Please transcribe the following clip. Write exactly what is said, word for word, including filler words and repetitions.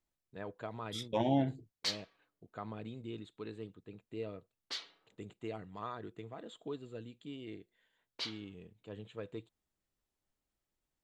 né? O camarim deles, é, o camarim deles, por exemplo, tem que ter, a- tem que ter armário, tem várias coisas ali que, que, que a gente vai ter